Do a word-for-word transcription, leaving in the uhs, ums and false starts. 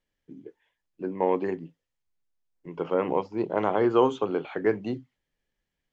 للمواضيع دي. انت فاهم قصدي؟ انا عايز اوصل للحاجات دي